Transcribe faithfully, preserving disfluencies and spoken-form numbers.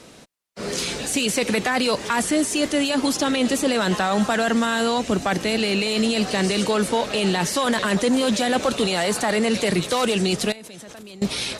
Sí, secretario, hace siete días justamente se levantaba un paro armado por parte del E L N y el Clan del Golfo en la zona. ¿Han tenido ya la oportunidad de estar en el territorio? El ministro de Defensa también